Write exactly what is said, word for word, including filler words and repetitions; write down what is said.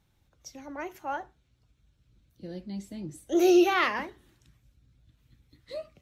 It's not my fault. You like nice things. Yeah.